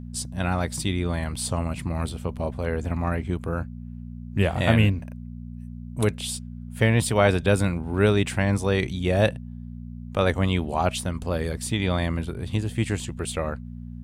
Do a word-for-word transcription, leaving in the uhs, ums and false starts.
and I like CeeDee Lamb so much more as a football player than Amari Cooper. Yeah, and I mean, which fantasy wise, it doesn't really translate yet. But like when you watch them play, like CeeDee Lamb is he's a future superstar.